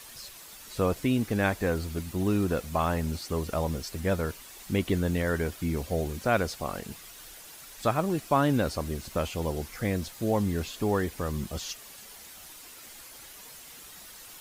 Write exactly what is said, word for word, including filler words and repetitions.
So Athene can act as the glue that binds those elements together, making the narrative feel whole and satisfying. So how do we find that something special that will transform your story from a